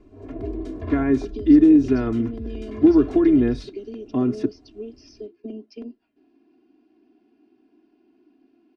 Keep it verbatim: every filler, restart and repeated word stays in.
Guys, it is, um, we're recording this on September.